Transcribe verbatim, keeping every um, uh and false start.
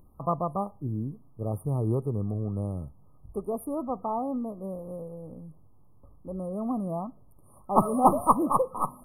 Papá, papá, y gracias a Dios tenemos una... ¿Tú qué has sido papá de, de, de, de media humanidad?